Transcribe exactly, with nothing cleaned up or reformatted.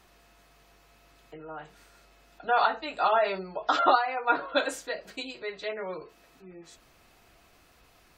in life. No, I think I am. I am my worst pet peeve in general. Yes.